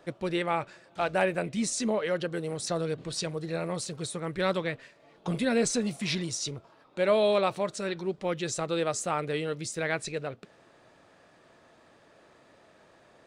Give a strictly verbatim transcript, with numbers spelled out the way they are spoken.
che poteva uh, dare tantissimo, e oggi abbiamo dimostrato che possiamo dire la nostra in questo campionato che continua ad essere difficilissimo, però la forza del gruppo oggi è stato devastante. Io ho visto i ragazzi che dal